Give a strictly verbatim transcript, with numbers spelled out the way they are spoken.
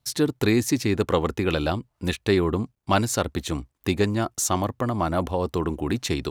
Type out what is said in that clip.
Sister Thresia ചെയ്ത പ്രവൃത്തികളെല്ലാം നിഷ്ഠയോടും മനസ്സർപ്പിച്ചും തികഞ്ഞ സമർപ്പണ മനോഭാവത്തോടും കൂടി ചെയ്തു.